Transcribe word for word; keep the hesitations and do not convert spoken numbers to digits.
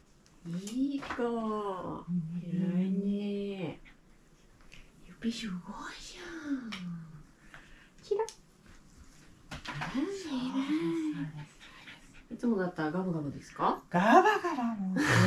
いい子、偉いね。指すごいじゃん。キラ。あ、偉い。いつもだったらガブガブですか？ガバガバもう。